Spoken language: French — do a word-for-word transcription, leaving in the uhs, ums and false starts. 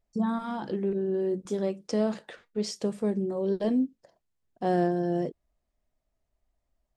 Bien, le directeur Christopher Nolan. Euh,